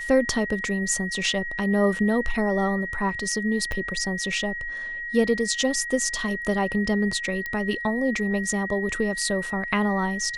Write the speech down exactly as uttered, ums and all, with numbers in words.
Third type of dream censorship. I know of no parallel in the practice of newspaper censorship, yet it is just this type that I can demonstrate by the only dream example which we have so far analyzed.